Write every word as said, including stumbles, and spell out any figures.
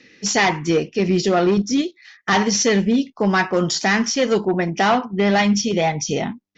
El missatge que visualitzi ha de servir com a constància documental de la incidència.